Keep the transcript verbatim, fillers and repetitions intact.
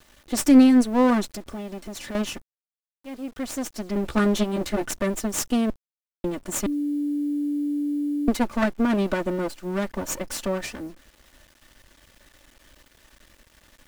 Justinian's wars depleted his treasure, yet he persisted in plunging into expensive scheming at the same time to collect money by the most reckless extortion.